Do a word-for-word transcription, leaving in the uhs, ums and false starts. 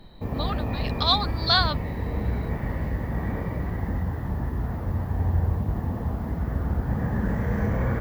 Moan of my own love.